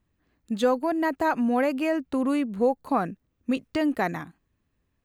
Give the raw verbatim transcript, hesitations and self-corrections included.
ᱡᱚᱜᱚᱱᱱᱟᱛᱷ ᱟᱜ ᱢᱚᱲᱮᱜᱮᱞ ᱛᱩᱨᱩᱭ ᱵᱷᱳᱜᱽ ᱠᱷᱚᱱ ᱢᱤᱫᱴᱟᱝ ᱠᱟᱱᱟ ᱾